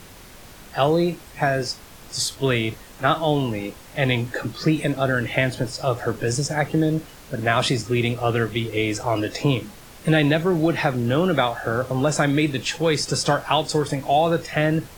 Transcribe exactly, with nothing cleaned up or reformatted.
Ellie has displayed not only an in complete and utter enhancements of her business acumen, but now she's leading other V As on the team. And I never would have known about her unless I made the choice to start outsourcing all the ten